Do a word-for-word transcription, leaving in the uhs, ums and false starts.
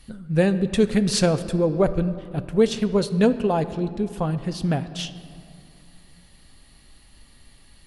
then betook himself to a weapon at which he was not likely to find his match.